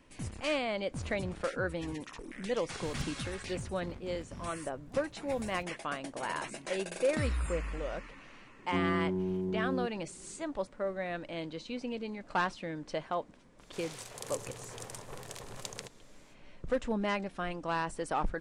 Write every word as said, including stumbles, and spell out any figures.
And it's training for Irving middle school teachers. This one is on the virtual magnifying glass. A very quick look at downloading a simple program and just using it in your classroom to help kids focus. Virtual magnifying glass is offered